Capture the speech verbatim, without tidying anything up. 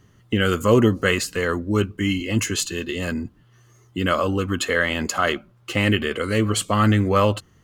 you know, the voter base there would be interested in, you know, a libertarian type candidate? Are they responding well to